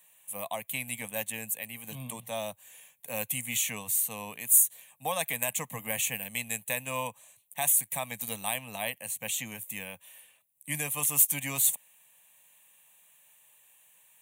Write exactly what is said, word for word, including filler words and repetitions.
uh, Arcane League of Legends, and even the mm. Dota uh, T V shows. So it's more like a natural progression. I mean, Nintendo has to come into the limelight, especially with the uh, Universal Studios